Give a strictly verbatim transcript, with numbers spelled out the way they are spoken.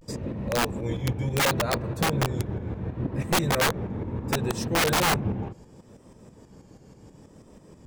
of when you do have the opportunity, you know, to destroy them.